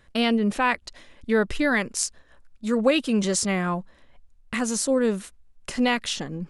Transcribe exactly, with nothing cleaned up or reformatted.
And in fact, your appearance, your waking just now, has a sort of connection